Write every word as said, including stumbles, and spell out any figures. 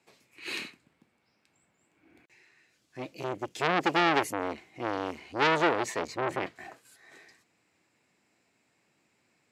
はい、えー、で基本的にですね、えー、養生は一切しません。